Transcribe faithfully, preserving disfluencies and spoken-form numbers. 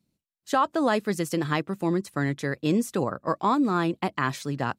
Shop the life-resistant high-performance furniture in-store or online at ashley dot